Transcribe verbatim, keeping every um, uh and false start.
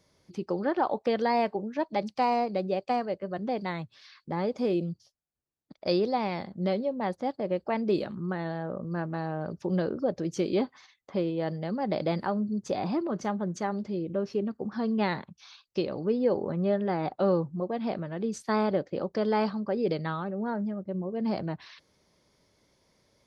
Thì cũng rất là ô kê la, cũng rất đánh ca đánh giá cao về cái vấn đề này. Đấy, thì ý là nếu như mà xét về cái quan điểm mà mà mà phụ nữ của tụi chị á, thì, ờ, nếu mà để đàn ông trả hết một trăm phần trăm thì đôi khi nó cũng hơi ngại. Kiểu, ví dụ như là, ừ, mối quan hệ mà nó đi xa được thì ô kê la, không có gì để nói, đúng không? Nhưng mà cái mối quan hệ mà